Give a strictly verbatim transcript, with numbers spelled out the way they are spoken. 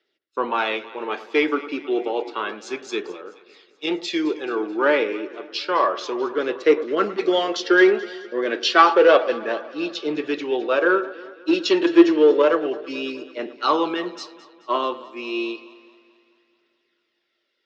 from my one of my favorite people of all time, Zig Ziglar, into an array of char. So we're going to take one big long string, and we're going to chop it up into each individual letter. Each individual letter will be an element of the